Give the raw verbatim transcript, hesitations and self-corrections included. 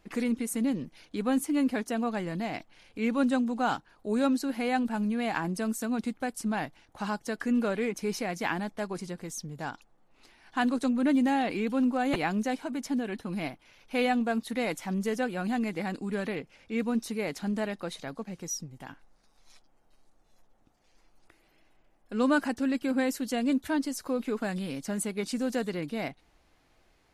그린피스는 이번 승인 결정과 관련해 일본 정부가 오염수 해양 방류의 안정성을 뒷받침할 과학적 근거를 제시하지 않았다고 지적했습니다. 한국 정부는 이날 일본과의 양자 협의 채널을 통해 해양 방출의 잠재적 영향에 대한 우려를 일본 측에 전달할 것이라고 밝혔습니다. 로마 가톨릭 교회 수장인 프란치스코 교황이 전 세계 지도자들에게